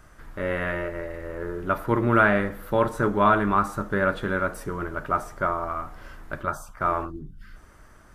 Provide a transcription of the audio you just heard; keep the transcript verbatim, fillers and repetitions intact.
Eh, la formula è forza è uguale massa per accelerazione, la classica, la classica